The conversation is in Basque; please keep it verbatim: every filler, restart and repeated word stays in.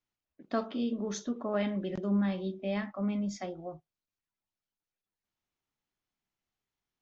Toki gustukoen bilduma egitea komeni zaigu.